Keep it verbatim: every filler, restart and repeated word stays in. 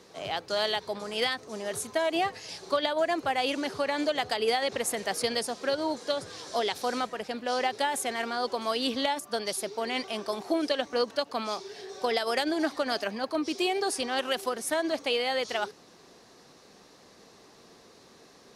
A toda la comunidad universitaria, colaboran para ir mejorando la calidad de presentación de esos productos o la forma, por ejemplo, ahora acá se han armado como islas donde se ponen en conjunto los productos como colaborando unos con otros, no compitiendo, sino reforzando esta idea de trabajar.